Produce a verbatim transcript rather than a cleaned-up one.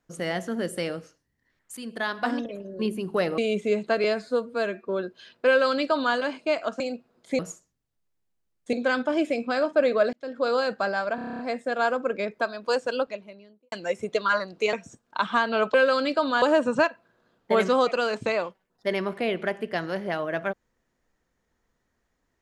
se da esos deseos, sin trampas ni, Ay, ni sin juegos. sí, sí, estaría súper cool. Pero lo único malo es que, o sea, sin, sin, sin trampas y sin juegos, pero igual está el juego de palabras ese raro, porque también puede ser lo que el genio entienda, y si te malentiendes, ajá, no lo, pero lo único malo es deshacer, o eso es Tenemos, otro deseo. tenemos que ir practicando desde ahora para